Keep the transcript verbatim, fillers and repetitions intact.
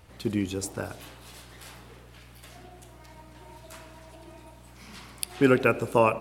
to do just that. We looked at the thought